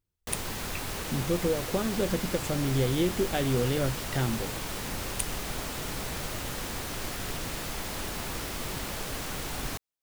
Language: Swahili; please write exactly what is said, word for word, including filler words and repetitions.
Mtoto wa kwanza katika familia yetu aliolewa kitambo.